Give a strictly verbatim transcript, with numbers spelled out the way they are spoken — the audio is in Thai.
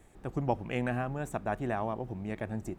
แต่คุณบอกผมเองนะฮะเมื่อสัปดาห์ที่แล้วว่าผมมีอาการทางจิต